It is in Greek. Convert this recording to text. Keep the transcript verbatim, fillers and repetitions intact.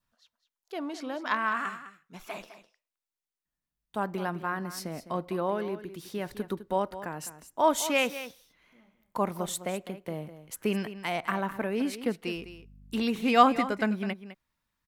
Και εμείς λέμε «Α, με θέλει». Το αντιλαμβάνεσαι ότι όλη η επιτυχία αυτού του podcast, όσοι έχει, κορδοστέκεται στην ε, αλαφροίσκητη ηλιθιότητα των γυναικών.